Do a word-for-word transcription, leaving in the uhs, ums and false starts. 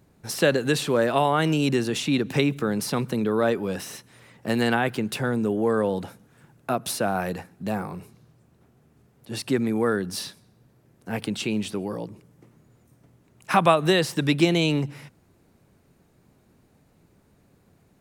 said it this way: all I need is a sheet of paper and something to write with, and then I can turn the world upside down. Just give me words. I can change the world. How about this? The beginning